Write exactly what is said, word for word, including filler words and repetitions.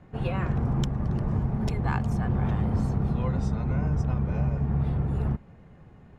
Yeah. Look at that sunrise. Florida sunrise, not bad.